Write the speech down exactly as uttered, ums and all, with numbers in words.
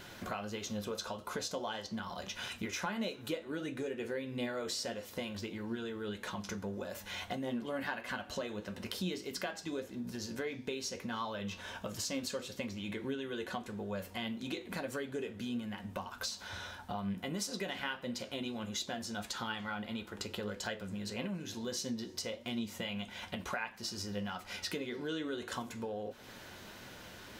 Improvisation is what's called crystallized knowledge. You're trying to get really good at a very narrow set of things that you're really, really comfortable with, and then learn how to kind of play with them. But the key is it's got to do with this very basic knowledge of the same sorts of things that you get really, really comfortable with, and you get kind of very good at being in that box. Um, and this is going to happen to anyone who spends enough time around any particular type of music. Anyone who's listened to anything and practices it enough is going to get really, really comfortable